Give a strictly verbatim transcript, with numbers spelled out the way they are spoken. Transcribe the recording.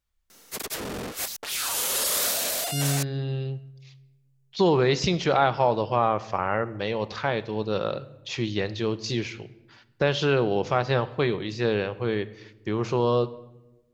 嗯，作为兴趣爱好的话，反而没有太多的去研究技术，但是我发现会有一些人会，比如说